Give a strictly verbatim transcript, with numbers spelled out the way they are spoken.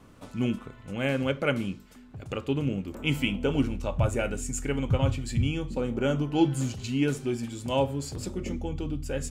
Nunca. Não é, não é pra mim. É pra todo mundo. Enfim, tamo junto, rapaziada. Se inscreva no canal, ative o sininho. Só lembrando, todos os dias, dois vídeos novos. Se você curtiu um conteúdo do C S,